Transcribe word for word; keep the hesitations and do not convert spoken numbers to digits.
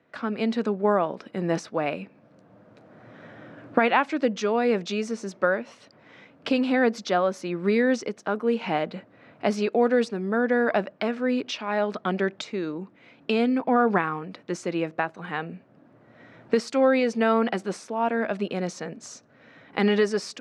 come into the world in this way. Right after the joy of Jesus' birth, King Herod's jealousy rears its ugly head as he orders the murder of every child under two in or around the city of Bethlehem. This story is known as the slaughter of the innocents, and it is a story